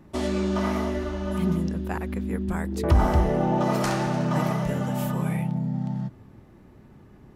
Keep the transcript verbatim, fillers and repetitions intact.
And in the back of your parked car, I could build a fort.